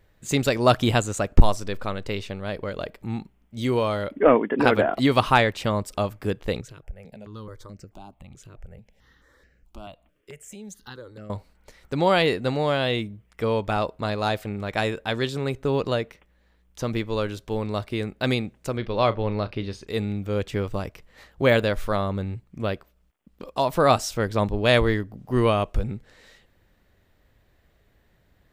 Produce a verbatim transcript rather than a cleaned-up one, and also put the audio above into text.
It seems like lucky has this like positive connotation, right? Where like m- you are oh, no have a, you have a higher chance of good things happening and a lower chance of bad things happening. But it seems, I don't know. The more I the more I go about my life, and like I, I originally thought like some people are just born lucky, and I mean some people are born lucky just in virtue of like where they're from, and like for us, for example, where we grew up, and